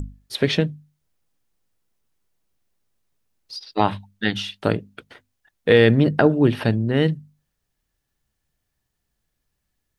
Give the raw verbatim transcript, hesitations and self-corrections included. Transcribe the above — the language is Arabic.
فيكشن. صح ماشي طيب. آه مين أول فنان